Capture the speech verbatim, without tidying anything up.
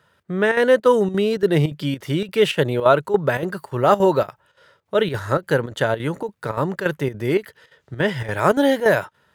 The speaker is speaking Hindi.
मैंने तो उम्मीद नहीं की थी कि शनिवार को बैंक खुला होगा और यहाँ कर्मचारियों को काम करते देख मैं हैरान रह गया।